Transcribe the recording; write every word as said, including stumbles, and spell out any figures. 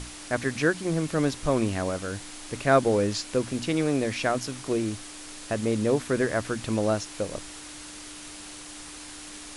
After jerking him from his pony, however, the cowboys, though continuing their shouts of glee, had made no further effort to molest Philip.